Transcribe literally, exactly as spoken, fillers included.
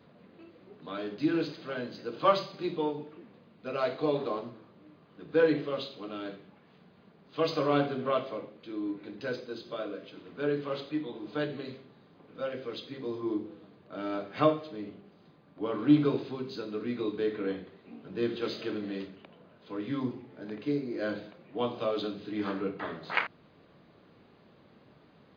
My dearest friends, the first people that I called on, the very first when I first arrived in Bradford to contest this by-election, the very first people who fed me, the very first people who uh, helped me were Regal Foods and the Regal Bakery, and they've just given me, for you and the K E F, one thousand three hundred pounds.